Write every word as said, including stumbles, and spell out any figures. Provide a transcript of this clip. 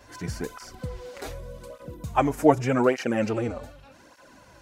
sixty-six. I'm a fourth generation Angelino.